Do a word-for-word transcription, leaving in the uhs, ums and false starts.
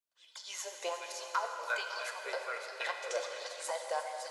Diese werden abwegig rechtlich dieser